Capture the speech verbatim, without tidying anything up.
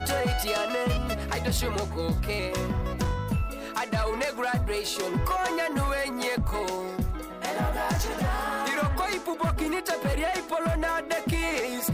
Toitianen, I do shumokoke. I down a graduation, konya nuenyeko. You don't go ipu bokinita peria ipolo na the keys.